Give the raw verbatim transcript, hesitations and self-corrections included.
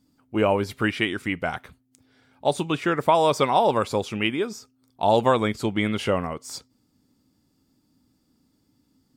We always appreciate your feedback. Also, be sure to follow us on all of our social medias. All of our links will be in the show notes.